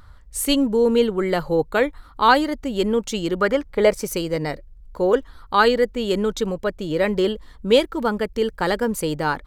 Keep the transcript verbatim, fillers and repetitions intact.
சிங்பூமில் உள்ள ஹோக்கள் ஆயிரத்து எண்ணூற்றி இருபதில் கிளர்ச்சி செய்தனர், கோல் ஆயிரத்து எண்ணூற்றி முப்பத்தி இரண்டில் மேற்கு வங்கத்தில் கலகம் செய்தார்.